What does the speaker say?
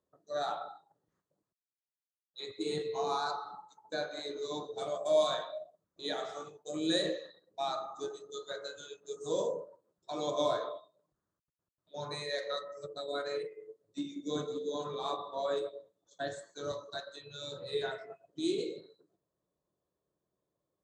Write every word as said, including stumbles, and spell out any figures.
অথবা এটিএম হওয়ার ইত্যাদি রোগ ভালো হয়, এই আসন করলে বাতজনিত ব্যথাজনিত রোগ ভালো হয়, মনের একাগ্রতা বাড়ে, দীর্ঘ জীবন লাভ হয়। স্বাস্থ্য রক্ষার জন্য এই আসনটি